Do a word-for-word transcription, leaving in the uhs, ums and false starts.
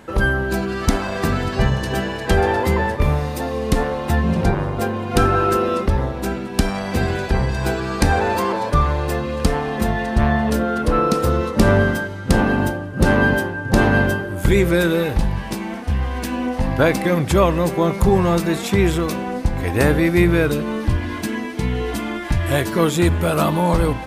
Vivere perché un giorno qualcuno ha deciso che devi vivere, e così per amore o